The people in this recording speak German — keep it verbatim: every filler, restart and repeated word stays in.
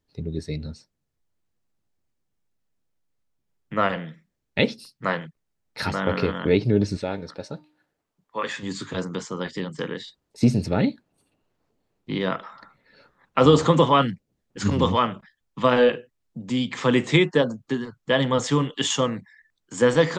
den du gesehen hast? Nein. Echt? Nein. Krass, Nein, nein, okay. nein, nein. Welchen würdest du sagen, ist besser? Boah, ich finde Jujutsu Kaisen besser, sag ich dir ganz ehrlich. Season zwei? Ja. Also es kommt drauf an. Es kommt drauf Mhm. an. Weil die Qualität der, der, der Animation ist schon sehr, sehr krass.